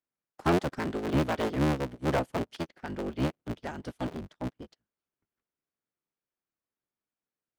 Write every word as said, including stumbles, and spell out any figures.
Conte Candoli war der jüngere Bruder von Pete Candoli und lernte von ihm Trompete.